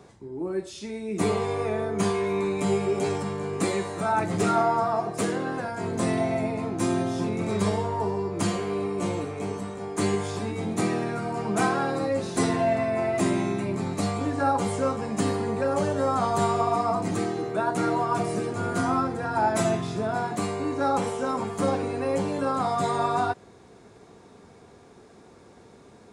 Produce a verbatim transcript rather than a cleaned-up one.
Would she hear me if I called her name? Would she hold me if she knew my shame? There's always something different going on. The background walks in the wrong direction. There's always someone fucking hanging on.